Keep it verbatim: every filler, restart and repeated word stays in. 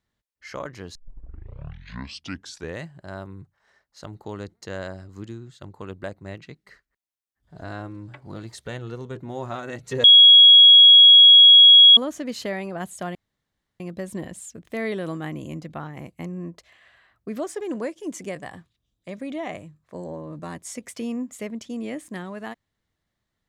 charges. Sticks there. Um, some call it uh, voodoo, some call it black magic. Um, we'll explain a little bit more how that... Uh... We'll also be sharing about starting a business with very little money in Dubai. And we've also been working together every day for about sixteen, seventeen years now without